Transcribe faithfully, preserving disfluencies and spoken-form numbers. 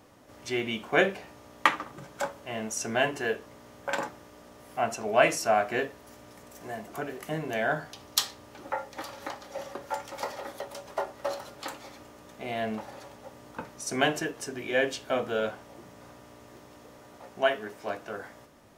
J B Quick and cement it onto the light socket and then put it in there and cement it to the edge of the light reflector.